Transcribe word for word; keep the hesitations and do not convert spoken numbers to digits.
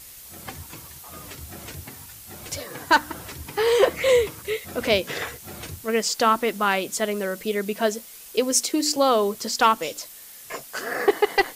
Okay, we're gonna stop it by setting the repeater because it was too slow to stop it.